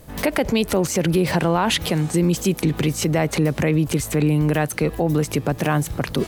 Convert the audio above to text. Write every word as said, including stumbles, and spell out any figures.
Как отметил Сергей Харлашкин, заместитель председателя правительства Ленинградской области по транспорту